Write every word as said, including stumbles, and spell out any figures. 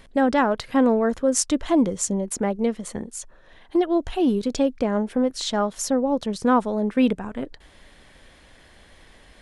No doubt Kenilworth was stupendous in its magnificence, and it will pay you to take down from its shelf Sir Walter's novel and read about it.